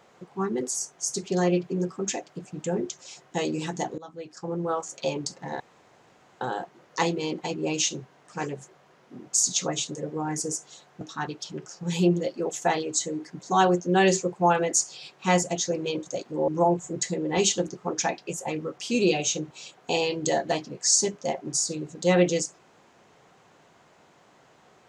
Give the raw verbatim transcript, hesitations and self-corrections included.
requirements stipulated in the contract. If you don't, uh, you have that lovely Commonwealth and uh, uh, A-man aviation kind of situation that arises. The party can claim that your failure to comply with the notice requirements has actually meant that your wrongful termination of the contract is a repudiation, and uh, they can accept that and sue you for damages.